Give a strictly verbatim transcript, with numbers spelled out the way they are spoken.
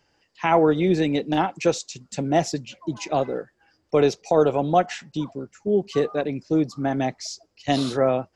how we're using it not just to, to message each other, but as part of a much deeper toolkit that includes Memex, Kendra,